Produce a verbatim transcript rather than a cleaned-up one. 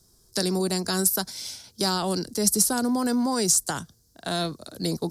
muiden kanssa ja on tietysti saanut monenmoista äh, niin kuin